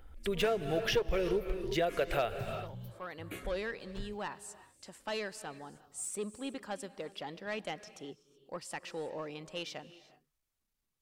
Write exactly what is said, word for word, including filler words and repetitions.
तुझ्या मोक्षफळरूप ज्या कथा. For an employer in the U S to fire someone simply because of their gender identity or sexual orientation.